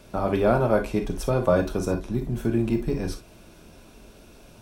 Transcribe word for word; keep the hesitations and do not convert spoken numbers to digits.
Ariane-Rakete zwei weitere Satelliten für den G P S.